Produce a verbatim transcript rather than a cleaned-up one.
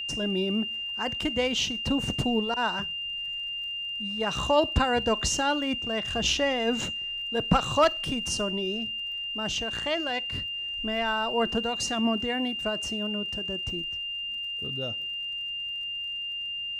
מוסלמים, עד כדי שיתוף פעולה, יכול פרדוקסלית לחשב לפחות קיצוני מאשר חלק מהאורתודוקסיה המודרנית והציונות הדתית. תודה.